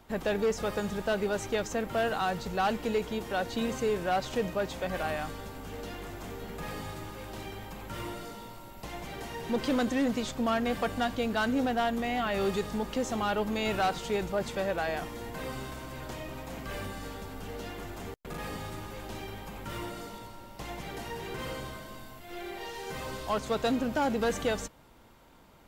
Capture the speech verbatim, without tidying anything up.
अठहत्तरवें स्वतंत्रता दिवस के अवसर पर आज लाल किले की प्राचीर से राष्ट्रीय ध्वज फहराया। मुख्यमंत्री नीतीश कुमार ने पटना के गांधी मैदान में आयोजित मुख्य समारोह में राष्ट्रीय ध्वज फहराया। और स्वतंत्रता दिवस के अवसर